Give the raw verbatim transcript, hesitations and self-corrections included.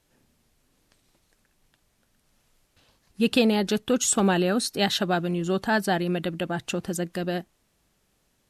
የኬንያ ጀቶች ሶማሊያ ውስጥ የአሸባብን ይዞታ ዛሬ መደብደባቸው ተዘገበ።